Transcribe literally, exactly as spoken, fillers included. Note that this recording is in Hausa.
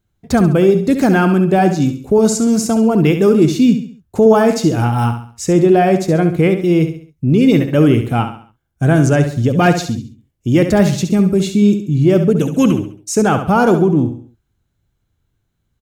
tambayi duka namun daji ko sun san wanda ya ɗaure shi, kowa ya ce a'a, sai dila ya ce ranka ya ɗe, ni ne na ɗaure ka. Ran zaki ya ɓaci, ya tashi cikin fushi ya bi da gudu, suna fara gudu